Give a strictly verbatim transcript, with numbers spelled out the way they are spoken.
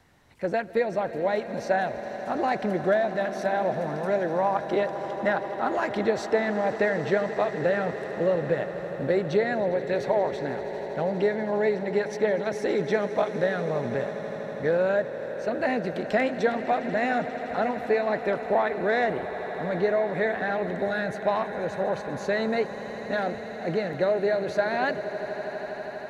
because that feels like weight in the saddle. I'd like him to grab that saddle horn and really rock it. Now, I'd like you to just stand right there and jump up and down a little bit. And be gentle with this horse now. Don't give him a reason to get scared. Let's see you jump up and down a little bit. Good. Sometimes if you can't jump up and down, I don't feel like they're quite ready. I'm going to get over here out of the blind spot where this horse can see me. Now, again, go to the other side.